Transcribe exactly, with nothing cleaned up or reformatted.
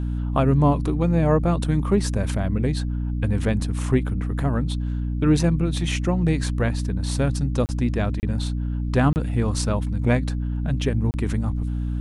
I remarked that when they are about to increase their families, an event of frequent recurrence, the resemblance is strongly expressed in a certain dusty dowdiness, down-at-heel self-neglect, and general giving up of